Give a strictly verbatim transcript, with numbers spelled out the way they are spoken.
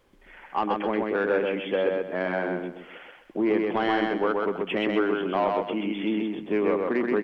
on the twenty-third, as you said, and we had planned to work with the chambers and all the T D Cs to do a pretty